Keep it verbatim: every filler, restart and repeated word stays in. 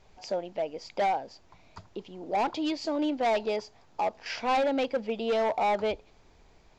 Sony Vegas does. If you want to use Sony Vegas, I'll try to make a video of it.